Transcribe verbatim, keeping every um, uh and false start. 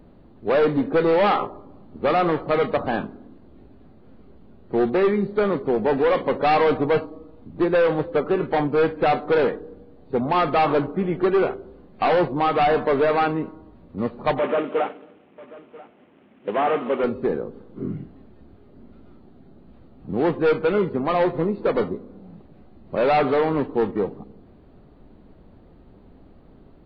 وای لیکلې وا زړه نو خبر تخم توبه ویستنو توبه ګوره پکارو چې بس دل یو مستقل پمپلیټ چاپ کړي چې ما دا غلطی لیکلې ده او اوس ما دا په ځواني نسخه بدل کړه عبارت بدل شي نو اوس دې ته نه چې مړ اوس نشته پدې پیدا ضرور نو کوو